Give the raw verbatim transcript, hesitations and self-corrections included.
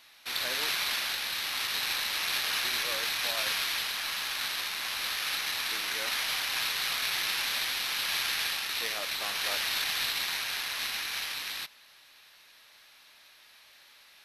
cable. zero five. There we go. See how it sounds like.